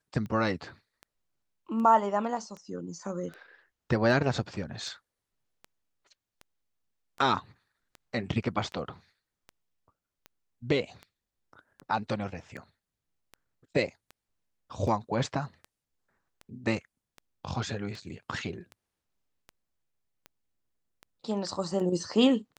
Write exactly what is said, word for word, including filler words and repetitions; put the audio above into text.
Temporite. Vale, dame las opciones, a ver. Te voy a dar las opciones. A. Enrique Pastor. B. Antonio Recio. C. Juan Cuesta. D. José Luis Gil. ¿Quién es José Luis Gil?